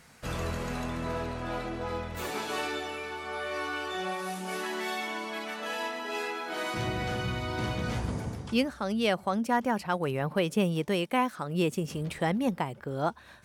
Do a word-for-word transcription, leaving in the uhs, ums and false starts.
银行业皇家调查委员会建议对该行业进行全面改革，